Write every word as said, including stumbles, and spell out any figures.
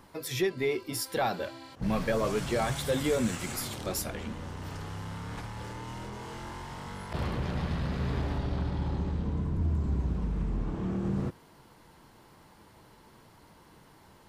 G D Estrada, uma bela obra de arte italiana, diga-se de passagem.